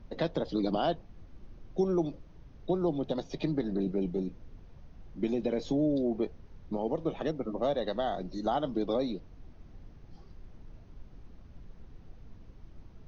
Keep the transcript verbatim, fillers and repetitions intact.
دكاتره في الجامعات كلهم كلهم متمسكين بال بال بال بال باللي درسوه ب... ما هو برضه الحاجات بتتغير يا جماعه، العالم بيتغير.